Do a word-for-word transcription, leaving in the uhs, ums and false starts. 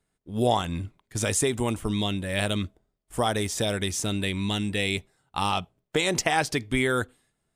one because I saved one for Monday. I had them Friday, Saturday, Sunday, Monday. Uh, fantastic beer.